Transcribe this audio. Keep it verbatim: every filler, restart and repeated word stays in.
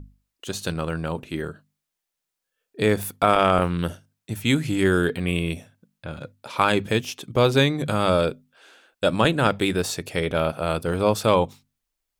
just another note here. If um if you hear any uh, high-pitched buzzing, uh, that might not be the cicada. Uh, there's also